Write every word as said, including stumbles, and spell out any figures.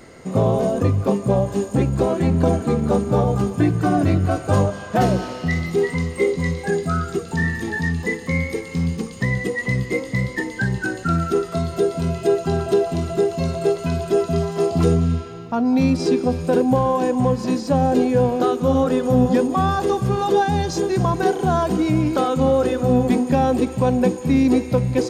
Rico, rico, rico, rico, rico, rico, hey. Ανήσυχο, θερμό, αιμοζυζάνιο, τα γόρι μου, γεμάτο φλόγα αίσθημα μεράκι, τα γόρι μου, πικάντικο, ανεκτήμητο και